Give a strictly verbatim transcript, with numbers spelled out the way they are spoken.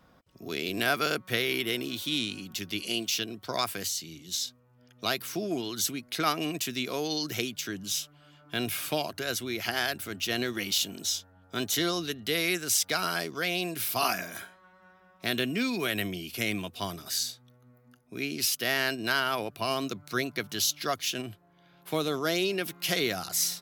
We never paid any heed to the ancient prophecies. Like fools, we clung to the old hatreds and fought as we had for generations, until the day the sky rained fire, and a new enemy came upon us. We stand now upon the brink of destruction, for the reign of chaos